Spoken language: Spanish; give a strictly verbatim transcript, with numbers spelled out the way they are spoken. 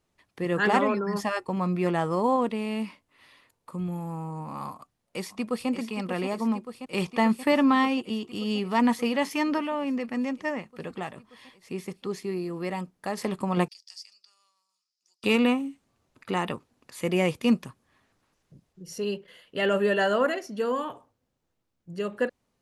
Pero Ah, claro, no, yo no. pensaba como en violadores, como ese tipo de gente que en realidad como está enferma y, y- y van a seguir haciéndolo independiente de, pero claro, si dices tú, si hubieran cárceles como la que está haciendo Bukele, claro, sería distinto. Sí, y a los violadores, yo, yo creo.